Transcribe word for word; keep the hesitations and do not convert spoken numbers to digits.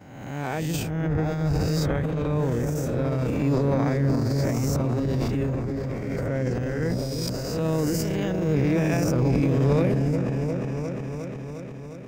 I just remember Psycho with uh, Evil Iron Man right there. So this is the end of the video, guys. I hope you enjoyed.